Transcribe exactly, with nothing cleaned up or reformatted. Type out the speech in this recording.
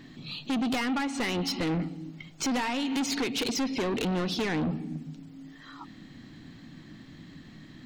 He began by saying to them, "Today this scripture is fulfilled in your hearing."